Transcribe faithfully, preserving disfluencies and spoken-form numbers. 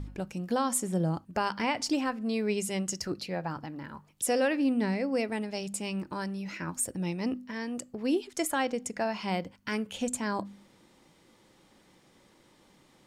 blocking glasses a lot, but I actually have new reason to talk to you about them now. So a lot of you know we're renovating our new house at the moment, and we have decided to go ahead and kit out